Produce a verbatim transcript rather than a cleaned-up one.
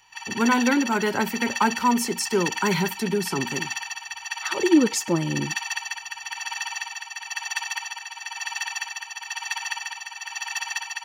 When I learned about that, I figured I can't sit still. I have to do something. How do you explain?